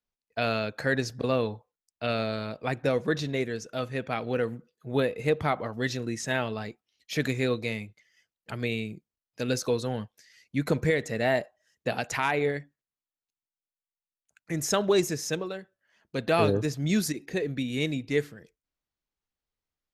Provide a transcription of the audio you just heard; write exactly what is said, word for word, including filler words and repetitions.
uh, Curtis Blow, uh, like the originators of hip hop, what a, what hip hop originally sound like, Sugar Hill Gang. I mean, the list goes on. You compare it to that, the attire, in some ways it's similar, but dog, yeah. this music couldn't be any different.